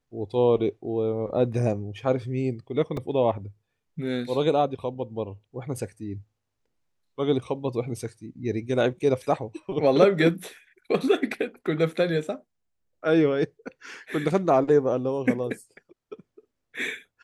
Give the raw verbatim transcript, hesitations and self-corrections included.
وطارق وادهم ومش عارف مين، كلنا كنا في اوضه واحده. ماشي. والراجل قاعد يخبط بره واحنا ساكتين. الراجل يخبط واحنا ساكتين، يا رجاله عيب كده افتحوا. والله بجد. والله بجد كنا في تانية صح؟ ايوه ايوه. كنا خدنا عليه بقى اللي هو خلاص.